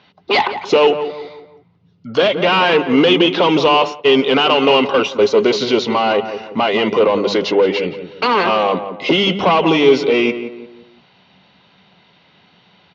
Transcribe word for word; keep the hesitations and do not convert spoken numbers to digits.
Yeah. So that guy maybe comes off, and, and I don't know him personally, so this is just my my input on the situation. Um, he probably is a